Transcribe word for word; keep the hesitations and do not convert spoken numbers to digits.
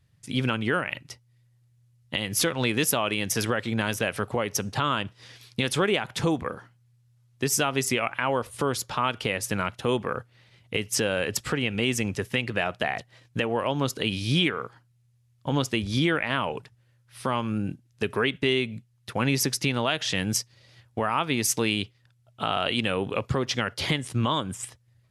even on your end. And certainly this audience has recognized that for quite some time. You know, it's already October. This is obviously our, our first podcast in October. It's uh, it's pretty amazing to think about that, that we're almost a year, almost a year out from the great big twenty sixteen elections. We're obviously, uh, you know, approaching our tenth month